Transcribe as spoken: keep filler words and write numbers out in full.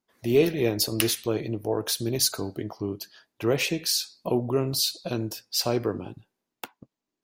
The aliens on display in Vork's Miniscope include Dreshiks, Ogrons, and Cybermen.